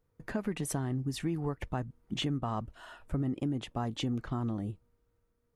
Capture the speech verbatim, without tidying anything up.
The cover design was reworked by Jim Bob from an image by Jim Connolly.